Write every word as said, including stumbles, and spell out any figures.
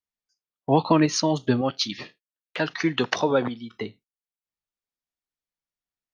Reconnaissance de motifs, calcul de probabilité.